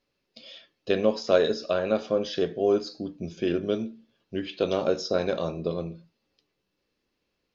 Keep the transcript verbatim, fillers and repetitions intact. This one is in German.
Dennoch sei es einer von Chabrol's guten Filmen, nüchterner als seine anderen.